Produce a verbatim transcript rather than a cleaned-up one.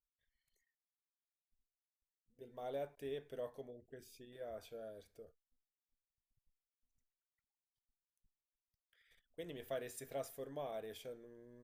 Del male a te, però comunque sia, certo. Quindi mi faresti trasformare, cioè... non-